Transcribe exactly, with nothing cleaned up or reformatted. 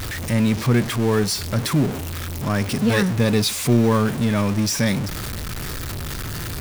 and you put it towards a tool like yeah. that, that is for, you know, these things.